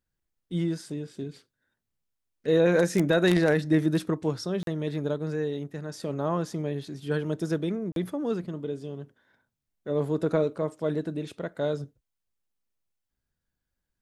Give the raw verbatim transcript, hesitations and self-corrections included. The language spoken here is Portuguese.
Isso, isso, isso. É, assim, dadas as devidas proporções, né? Imagine Dragons é internacional, assim, mas Jorge Mateus é bem, bem famoso aqui no Brasil, né? Ela voltou com a, com a palheta deles pra casa.